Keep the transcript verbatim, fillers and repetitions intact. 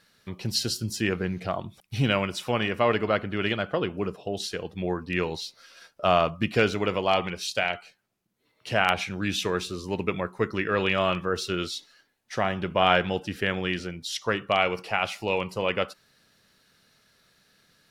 consistency of income. You know, and it's funny, if I were to go back and do it again, I probably would have wholesaled more deals uh, because it would have allowed me to stack cash and resources a little bit more quickly early on versus trying to buy multifamilies and scrape by with cash flow until I got to